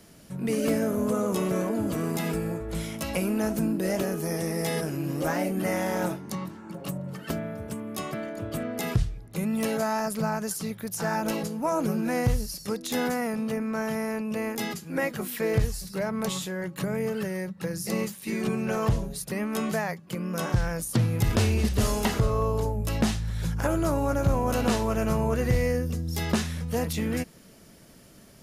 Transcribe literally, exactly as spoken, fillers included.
Be you, oh, oh, oh. Ain't nothing better than right now. In your eyes lie the secrets I don't wanna miss. Put your hand in my hand and make a fist. Grab my shirt, curl your lip as if you know. Staring back in my eyes saying please don't go. I don't know what I know, what I know, what I know what it is that you